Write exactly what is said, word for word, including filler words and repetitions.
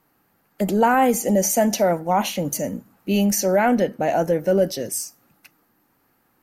It lies in the center of Washington, being surrounded by other villages.